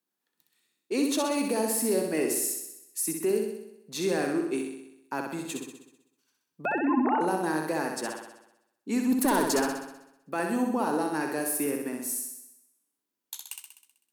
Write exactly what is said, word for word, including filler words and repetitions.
Ị chọọ ịga C M S site G R A Abidjan, banye ụgbọala na-aga Aja. I rute Aja, banye ụgbọala na-aga C M S.